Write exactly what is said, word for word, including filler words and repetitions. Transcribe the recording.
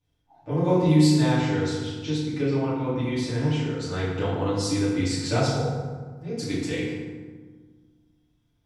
I'm gonna go with the Houston Astros just because I want to go with the Houston Astros and I don't want to see them be successful. I think it's a good take.